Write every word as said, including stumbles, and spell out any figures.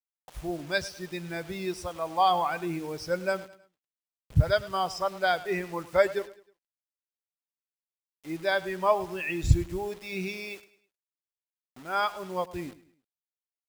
مسجد النبي صلى الله عليه وسلم، فلما صلى بهم الفجر إذا بموضع سجوده ماء وطين،